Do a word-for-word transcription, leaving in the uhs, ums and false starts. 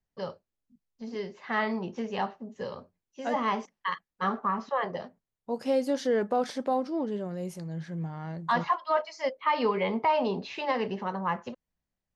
的，就是餐你自己要负责，其实还是蛮蛮划算的。OK，就是包吃包住这种类型的是吗？啊，就差不多就是他有人带你去那个地方的话，基本